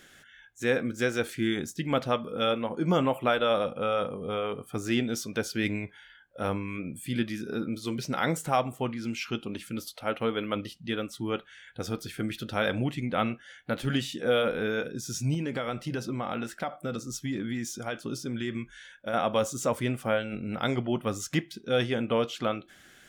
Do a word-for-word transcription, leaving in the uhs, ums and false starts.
sehr mit sehr, sehr viel Stigmata äh, noch immer noch leider äh, äh, versehen ist und deswegen ähm, viele, die äh, so ein bisschen Angst haben vor diesem Schritt und ich finde es total toll, wenn man dich, dir dann zuhört. Das hört sich für mich total ermutigend an. Natürlich äh, ist es nie eine Garantie, dass immer alles klappt, ne? Das ist wie wie es halt so ist im Leben, äh, aber es ist auf jeden Fall ein, ein Angebot, was es gibt äh, hier in Deutschland.